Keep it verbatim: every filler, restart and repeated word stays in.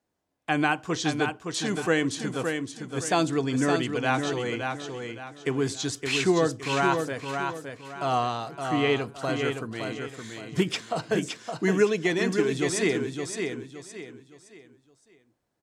And that pushes and the that pushes two the frames two to the frames to the. It sounds really nerdy, but actually, but actually, it was just pure was just graphic, pure graphic uh, uh, creative pleasure creative for me. Pleasure for me. Because, because we really get into really it. You'll see it. You'll see it. You'll see it.